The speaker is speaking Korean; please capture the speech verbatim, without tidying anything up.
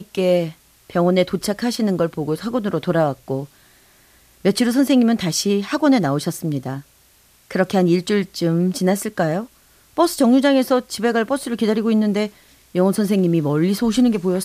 있게 병원에 도착하시는 걸 보고 학원으로 돌아왔고 며칠 후 선생님은 다시 학원에 나오셨습니다. 그렇게 한 일주일쯤 지났을까요? 버스 정류장에서 집에 갈 버스를 기다리고 있는데 영훈 선생님이 멀리서 오시는 게 보였어요.